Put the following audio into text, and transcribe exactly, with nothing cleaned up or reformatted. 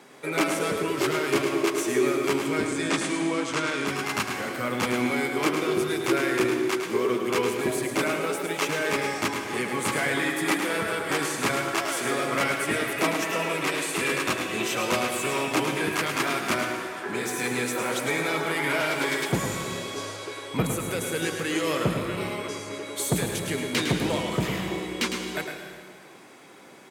Нас окружает сила духа, здесь уважаем. Как орлы мы гордо взлетаем, город грозный всегда нас встречает. И пускай летит эта песня, сила братьев в том, что мы вместе. Иншаллах, все будет как надо, вместе не страшны нам преграды. Мерседес или Приора, Стечкин или Блок.